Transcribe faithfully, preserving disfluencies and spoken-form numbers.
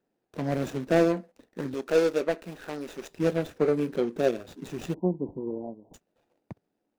Como resultado, el ducado de Buckingham y sus tierras fueron incautadas y sus hijos desheredados.